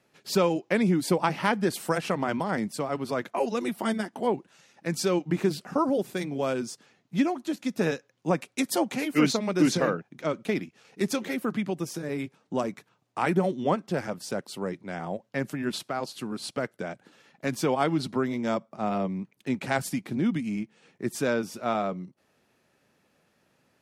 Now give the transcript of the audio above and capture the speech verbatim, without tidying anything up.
So, anywho, so I had this fresh on my mind. So I was like, oh, let me find that quote. And so, because her whole thing was, you don't just get to, like, it's okay for was, someone to say, her? Uh, Katie, it's okay for people to say, like, I don't want to have sex right now, and for your spouse to respect that. And so I was bringing up, um, in Casti Connubii, it says, um,